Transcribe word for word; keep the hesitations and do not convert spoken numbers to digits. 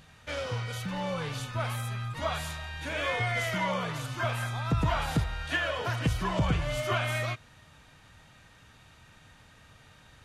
Kill, destroy, stress, crush. Kill, destroy, stress, crush. Kill, destroy, stress.